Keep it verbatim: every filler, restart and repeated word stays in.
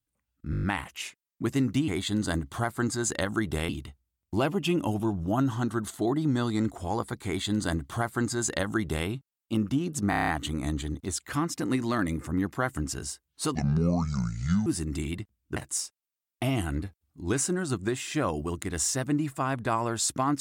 Match with indications and preferences every day. Leveraging over one hundred forty million qualifications and preferences every day, Indeed's matching engine is constantly learning from your preferences. So the more you use Indeed, that's. And listeners of this show will get a seventy-five dollars sponsor